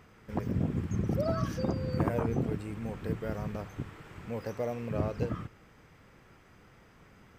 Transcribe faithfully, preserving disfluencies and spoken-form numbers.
पैर वेखो जी मोटे पैरों का, मोटे पैरों मुराद